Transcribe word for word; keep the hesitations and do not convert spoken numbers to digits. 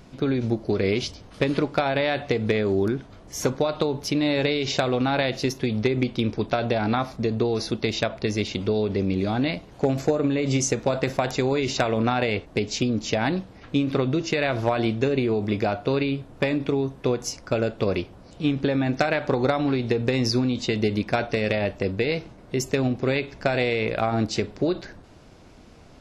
București, pentru ca R A T B-ul să poată obține reeșalonarea acestui debit imputat de ANAF de două sute șaptezeci și două de milioane. Conform legii se poate face o eșalonare pe cinci ani, introducerea validării obligatorii pentru toți călătorii. Implementarea programului de benzi unice dedicate R A T B este un proiect care a început.